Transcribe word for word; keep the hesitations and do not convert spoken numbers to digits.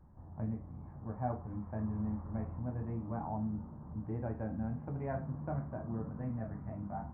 and we're helping them, sending them information. Whether they went on and did, I don't know. And somebody else in Somerset were, but they never came back.